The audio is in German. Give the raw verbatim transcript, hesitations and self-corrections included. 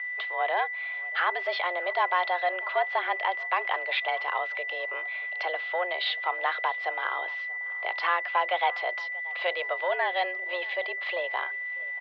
wurde, habe sich eine Mitarbeiterin kurzerhand als Bankangestellte ausgegeben, telefonisch vom Nachbarzimmer aus. Der Tag war gerettet, für die Bewohnerin wie für die Pfleger.